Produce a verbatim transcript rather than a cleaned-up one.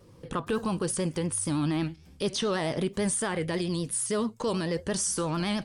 proprio con questa intenzione, e cioè ripensare dall'inizio come le persone